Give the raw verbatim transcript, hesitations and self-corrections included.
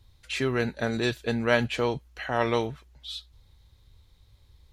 children and live in Rancho Palos.